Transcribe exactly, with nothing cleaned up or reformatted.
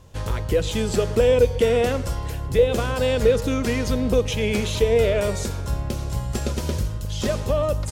I guess she's up late again, divining mysteries and books she shares. She'll put